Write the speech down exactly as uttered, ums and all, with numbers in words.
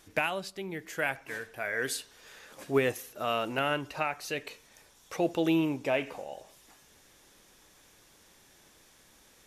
Ballasting your tractor tires with uh, non-toxic propylene glycol.